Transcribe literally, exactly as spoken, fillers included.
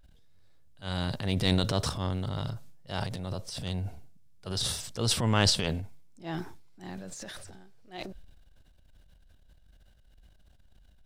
Uh, en ik denk dat dat gewoon... Uh, ja, ik denk dat dat Sven... Dat is, dat is voor mij Sven. Ja, nou, dat is echt... Uh, nee.